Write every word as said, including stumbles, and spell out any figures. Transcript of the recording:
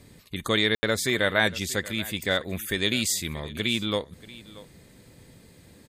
Il Corriere della Sera, Raggi sacrifica un fedelissimo, Grillo